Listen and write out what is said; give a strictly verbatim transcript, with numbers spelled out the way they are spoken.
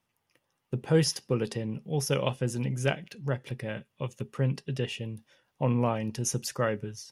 The Post Bulletin also offers an exact replica of the print edition online to subscribers.